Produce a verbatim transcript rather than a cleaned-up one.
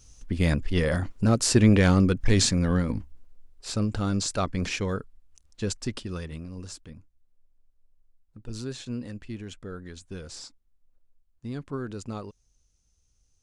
began Pierre, not sitting down but pacing the room, sometimes stopping short, gesticulating and lisping. The position in Petersburg is this. The emperor does not